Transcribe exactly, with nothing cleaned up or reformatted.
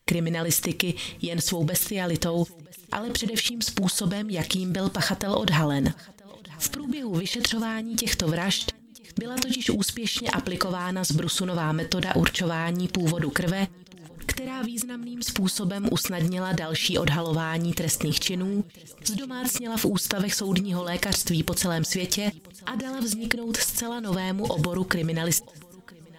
kriminalistiky jen svou bestialitou, ale především způsobem, jakým byl pachatel odhalen. V průběhu vyšetřování těchto vražd byla totiž úspěšně aplikována Zbrusunová metoda určování původu krve, která významným způsobem usnadnila další odhalování trestných činů, zdomácněla v ústavech soudního lékařství po celém světě a dala vzniknout zcela novému oboru kriminalistiky.